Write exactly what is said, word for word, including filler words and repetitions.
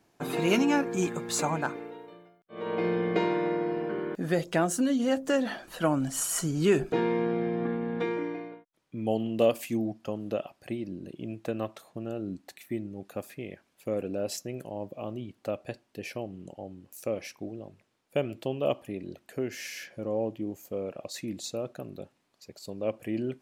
Föreningar i Uppsala. Veckans nyheter från S I U. Måndag fjortonde april, internationellt kvinnokafé. Föreläsning av Anita Pettersson om förskolan. femtonde april, kurs radio för asylsökande. sextonde april,